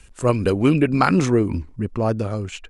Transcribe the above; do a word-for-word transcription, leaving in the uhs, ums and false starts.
"From the wounded man's room," replied the host.